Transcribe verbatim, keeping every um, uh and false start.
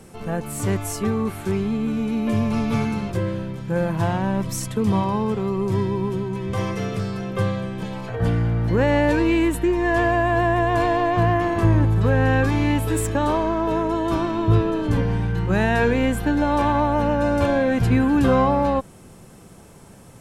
that sets you free. Perhaps tomorrow. Where is the earth? Where is the sky? Where is the light you love?